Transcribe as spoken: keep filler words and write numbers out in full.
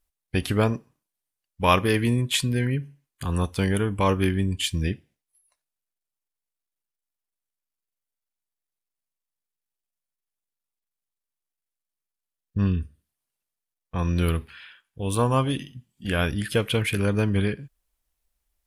Peki ben Barbie evinin içinde miyim? Anlattığına göre Barbie evinin içindeyim. Hmm, anlıyorum. O zaman abi yani ilk yapacağım şeylerden biri